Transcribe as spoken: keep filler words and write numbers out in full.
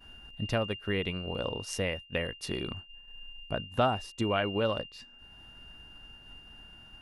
until the creating will saith thereto, but thus do I will it.